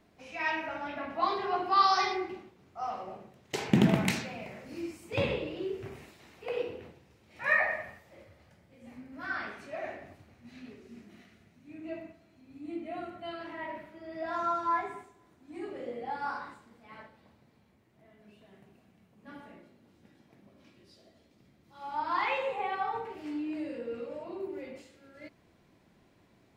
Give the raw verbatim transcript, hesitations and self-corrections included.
Shattered them like a bunk of a fallen. Oh, there. You see, he, Earth is my turn. You, you, know, you don't know how to floss. You were lost without me. I understand nothing of what you just said. I help you retrieve.